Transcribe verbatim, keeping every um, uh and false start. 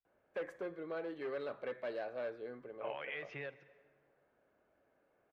Texto de primaria y yo iba en la prepa ya, ¿sabes? Yo iba en primera. Oh, es cierto.